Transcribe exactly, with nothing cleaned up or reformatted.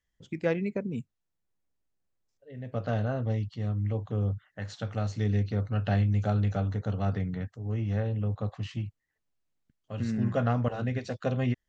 उसकी तैयारी नहीं करनी? इन्हें पता है ना भाई कि हम लोग एक्स्ट्रा क्लास ले लेके अपना टाइम निकाल निकाल के करवा देंगे, तो वही है इन लोग का खुशी। और स्कूल हम्म। का नाम बढ़ाने के चक्कर में ये